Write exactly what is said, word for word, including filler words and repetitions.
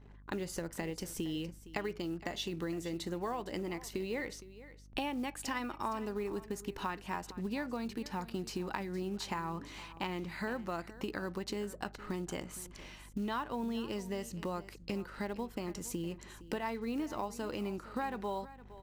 I'm just so excited to see everything that she brings into the world in the next few years. And next time on the Read It With Whiskey podcast, we are going to be talking to Irene Chow and her book, The Herb Witch's Apprentice. Not only is this book incredible fantasy, but Irene is also an incredible